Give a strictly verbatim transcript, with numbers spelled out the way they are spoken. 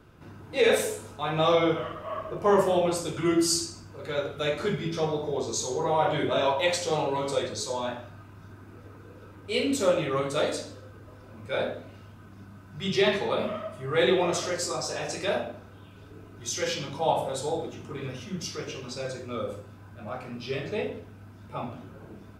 If I know the piriformis, the glutes, okay, they could be trouble causers. So what do I do? They are external rotators. So I internally rotate. Okay. Be gentle, eh? If you really want to stretch the sciatica, you're stretching the calf as well, but you're putting a huge stretch on the sciatic nerve. And I can gently pump.